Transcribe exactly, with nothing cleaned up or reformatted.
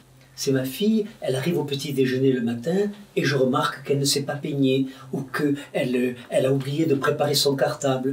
C'est ma fille, elle arrive au petit déjeuner le matin et je remarque qu'elle ne s'est pas peignée ou qu'elle elle a oublié de préparer son cartable.